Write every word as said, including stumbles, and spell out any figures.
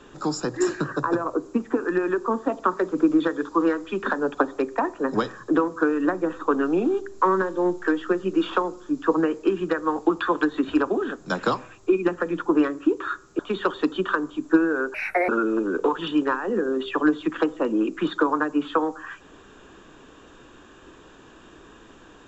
Concept. Alors, puisque le, le concept, en fait, était déjà de trouver un titre à notre spectacle, ouais. donc euh, la gastronomie. On a donc euh, choisi des chants qui tournaient évidemment autour de ce fil rouge. D'accord. Et il a fallu trouver un titre. Et sur ce titre un petit peu euh, original, euh, sur le sucré salé, puisqu'on a des chants